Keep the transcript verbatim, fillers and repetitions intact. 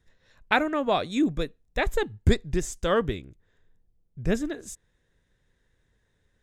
I don't know about you, but that's a bit disturbing, doesn't it?